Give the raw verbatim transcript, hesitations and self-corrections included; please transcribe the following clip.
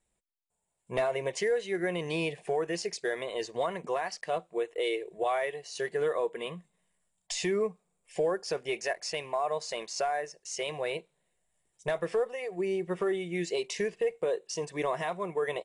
Now the materials you're going to need for this experiment is one glass cup with a wide circular opening, two forks of the exact same model, same size, same weight. Now preferably we prefer you use a toothpick, but since we don't have one, we're going to